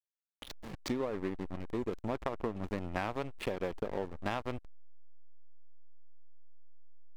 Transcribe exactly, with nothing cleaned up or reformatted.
do I really want to do this? My parkrun was in Navan. Shout out to all the Navan.